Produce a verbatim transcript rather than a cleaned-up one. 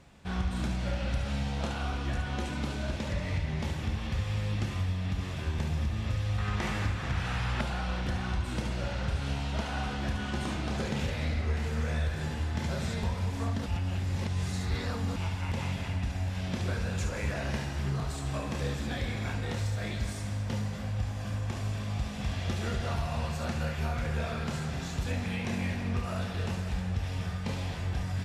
Corridors, stinking in blood.